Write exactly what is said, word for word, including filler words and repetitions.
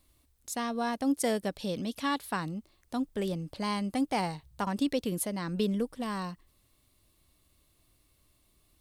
ทราบว่าต้องเจอกับเหตุไม่คาดฝันต้องเปลี่ยนแพลนตั้งแต่ตอนที่ไปถึงสนามบินลุกลา